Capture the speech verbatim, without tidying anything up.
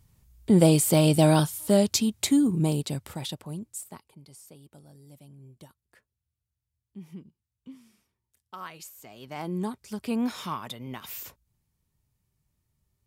They say there are thirty-two major pressure points that can disable a living duck. I say they're not looking hard enough.